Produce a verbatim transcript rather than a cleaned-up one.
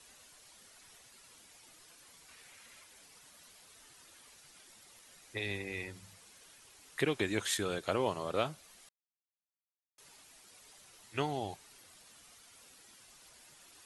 Eh, Creo que dióxido de carbono, ¿verdad? No,